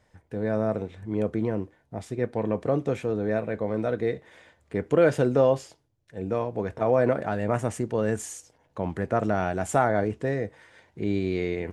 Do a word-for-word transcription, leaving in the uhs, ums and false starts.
te voy a dar mi opinión. Así que por lo pronto yo te voy a recomendar que, que pruebes el dos el dos porque está bueno. Además así podés completar la, la saga, ¿viste? Y